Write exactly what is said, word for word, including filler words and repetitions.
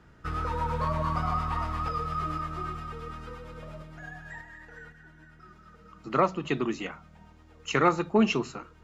Здравствуйте, друзья! Вчера закончился